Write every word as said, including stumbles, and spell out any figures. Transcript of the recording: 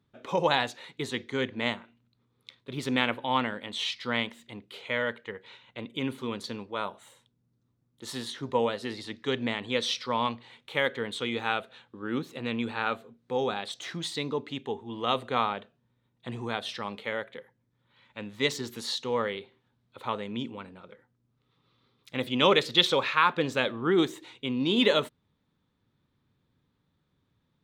Boaz is a good man, that he's a man of honor and strength and character and influence and wealth. This is who Boaz is. He's a good man. He has strong character. And so you have Ruth and then you have Boaz, two single people who love God and who have strong character. And this is the story of how they meet one another. And if you notice, it just so happens that Ruth, in need of